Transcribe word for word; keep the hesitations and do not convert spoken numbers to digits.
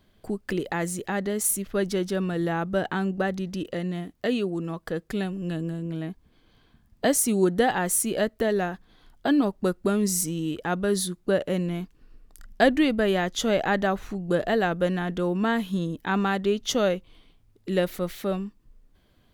kukliazi aɖe si ƒe dzedzeme le abe aŋgbaɖiɖi ene eye wònɔ keklẽm ŋeŋeŋle. Esi wòde asi ete la, enɔ kpekpem zĩi abe zukpe ene. Eɖoe be yeatsɔe aɖaƒu gbe elabena ɖewomahĩ ame aɖee tsɔe le fefem.